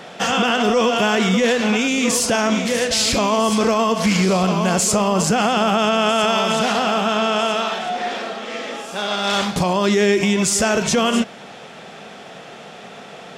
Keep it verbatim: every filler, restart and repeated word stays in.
من رقیه نیستم شام را ویران نسازم، پای این سرجان